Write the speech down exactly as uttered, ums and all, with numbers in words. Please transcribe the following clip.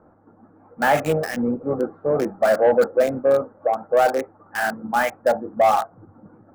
Magin and included stories by Robert Weinberg, John Kravitz, and Mike W. Barr.